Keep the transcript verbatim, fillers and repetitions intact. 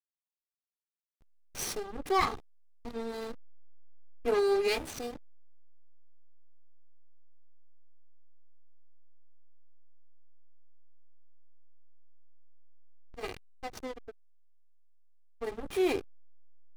形状，嗯，有圆形。对，它是文具。